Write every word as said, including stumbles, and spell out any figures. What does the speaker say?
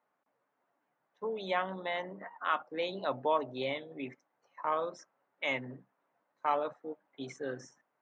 Two young men are playing a board game with tiles and colorful pieces.